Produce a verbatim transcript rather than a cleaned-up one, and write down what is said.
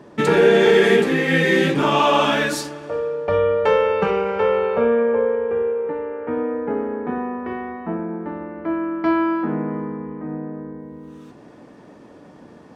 Dating Eyes.